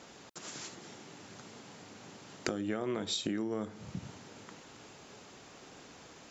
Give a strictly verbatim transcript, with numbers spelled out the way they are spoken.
таяна сила